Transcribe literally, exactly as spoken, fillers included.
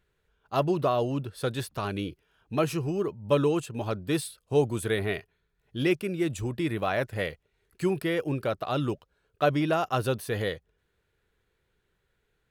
ابوداؤد سجستانی مشہور بلوچ محدث ہو گزرے ہیں، لیکن یہ جھوٹی روایت ہے کیونکہ ان کا تعلق قبیلہ ازد سے ہے۔